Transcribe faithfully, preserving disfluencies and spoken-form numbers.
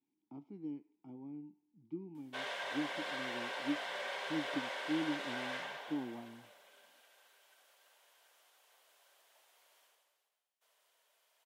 After that, I want do my graphic novel, which has been trailing around for a while.